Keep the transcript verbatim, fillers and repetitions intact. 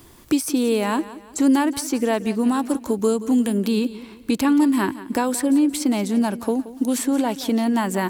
पिसिएआ जुनार फिसिग्रा बिगुमाफोरखौबो बुंदों दि बिथांमोनहा गावसोरनि फिसिनाय जुनारखौ गुसु लाखिनो नाजा।